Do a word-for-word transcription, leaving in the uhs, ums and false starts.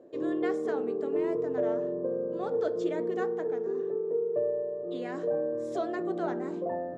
自分らしさを認め合えたならもっと気楽だったかな。いや、そんなことはない。